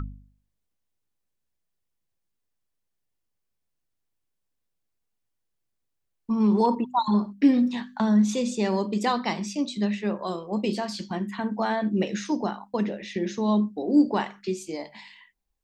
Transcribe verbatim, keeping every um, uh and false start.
嗯，我比较，嗯，谢谢。我比较感兴趣的是，呃，我比较喜欢参观美术馆或者是说博物馆这些。